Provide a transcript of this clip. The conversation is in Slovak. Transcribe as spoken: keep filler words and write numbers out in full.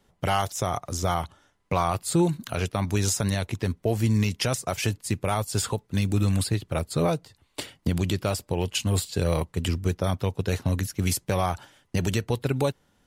práca za plácu a že tam bude zasa nejaký ten povinný čas a všetci práce schopní budú musieť pracovať? Nebude tá spoločnosť, keď už bude tá natoľko technologicky vyspelá, nebude potrebovať